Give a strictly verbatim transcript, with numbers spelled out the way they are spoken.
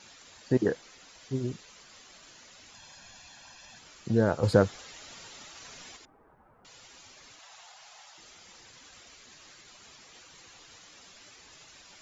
Sí, ya. Ujú. Ya, o sea,